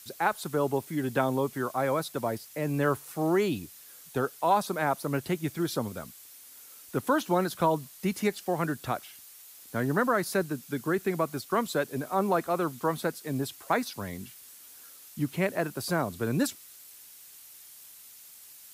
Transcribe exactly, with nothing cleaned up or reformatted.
apps available for you to download for your iOS device, and they're free. They're awesome apps. I'm going to take you through some of them. The first one is called D T X four hundred Touch. Now, you remember I said that the great thing about this drum set, and unlike other drum sets in this price range, you can't edit the sounds. But in this